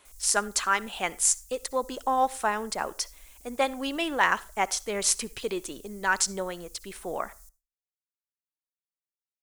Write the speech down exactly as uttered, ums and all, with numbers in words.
Some time hence it will be all found out, and then we may laugh at their stupidity in not knowing it before.